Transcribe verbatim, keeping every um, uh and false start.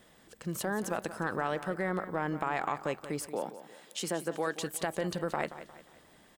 concerns about the current rally program run by Auk Lake Preschool. She says the board should step in to provide